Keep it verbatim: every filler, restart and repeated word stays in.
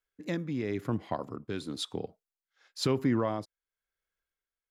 M B A from Harvard Business School. Sophie Ross